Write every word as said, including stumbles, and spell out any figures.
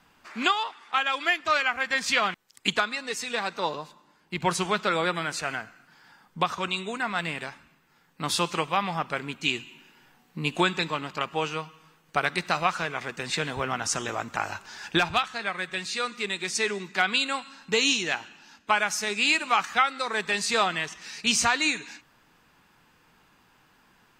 No al aumento de la retención. Y también decirles a todos, y por supuesto al Gobierno Nacional, bajo ninguna manera nosotros vamos a permitir, ni cuenten con nuestro apoyo, para que estas bajas de las retenciones vuelvan a ser levantadas. Las bajas de la retención tienen que ser un camino de ida para seguir bajando retenciones y salir